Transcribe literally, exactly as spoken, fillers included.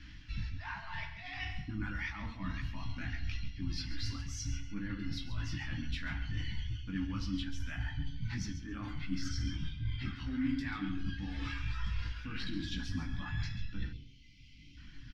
No matter how hard I fought back, it was useless. Whatever this was, it had me trapped there. But it wasn't just that. As it bit off pieces of me, it pulled me down into the bowl. First it was just my butt, but